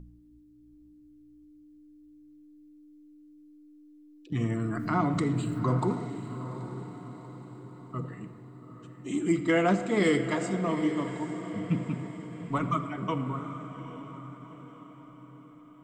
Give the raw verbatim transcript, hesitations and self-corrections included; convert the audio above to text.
Eh, ah, ok, Goku. Ok. ¿Y, y creerás que casi no vi Goku? Bueno, Dragon Ball.